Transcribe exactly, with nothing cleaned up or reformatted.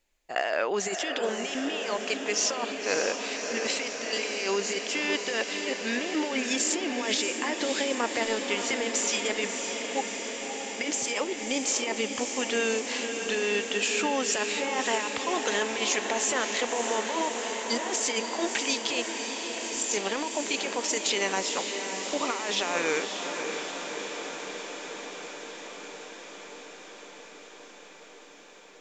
Heu, aux études, on aimait en quelque sorte, heu, le fait d'aller aux études, heu, même au lycée, moi j'ai adoré ma période de lycée, même s'il y avait beaucoup même si ah oui, même s'il y avait beaucoup de de de choses à faire et à apprendre, mais je passais un très bon moment. Là, c'est compliqué. C'est vraiment compliqué pour cette génération. Courage à eux.